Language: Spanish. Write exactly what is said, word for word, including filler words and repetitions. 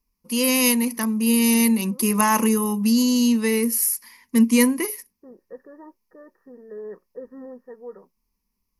tienes también, en qué barrio vives, ¿me entiendes? Sí, es que dicen que Chile es muy seguro.